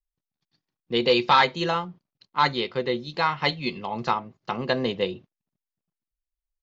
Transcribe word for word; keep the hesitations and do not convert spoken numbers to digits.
你哋快啲啦!阿爺佢哋依家喺元朗站等緊你哋